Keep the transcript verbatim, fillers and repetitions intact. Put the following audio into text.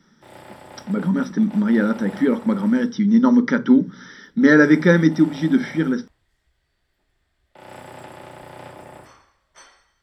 Ma grand-mère s'était mariée à la hâte avec lui, alors que ma grand-mère était une énorme cato. Mais elle avait quand même été obligée de fuir l'Espagne.